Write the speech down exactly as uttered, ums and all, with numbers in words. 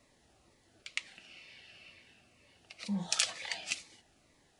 Oh, lovely.